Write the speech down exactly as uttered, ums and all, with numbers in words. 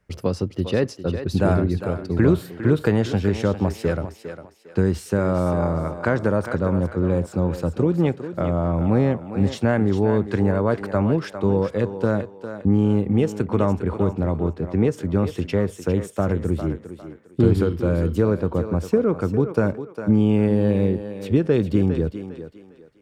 Может, вас отличается, да, допустим, от Да, других да. крафтовых Плюс, баз? плюс, конечно же, еще атмосфера. То есть а, каждый раз, когда у меня появляется новый сотрудник, а, мы начинаем его тренировать к тому, что это не место, куда он приходит на работу, это место, где он встречает своих старых друзей. То есть вот а, делать такую атмосферу, как будто не тебе дают деньги,